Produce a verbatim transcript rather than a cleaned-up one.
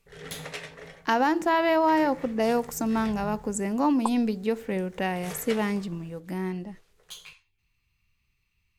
Abantu abeewaayo okuddayo okusoma nga bakuze ng'omuyimbi Geoffrey Lutaaya si bangi mu Uganda.